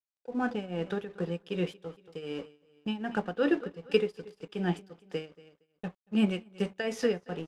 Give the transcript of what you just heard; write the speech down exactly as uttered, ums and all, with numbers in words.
ここまで努力できる人って、ね、なんかやっぱ努力できる人とできない人って、やね、で絶対数やっぱり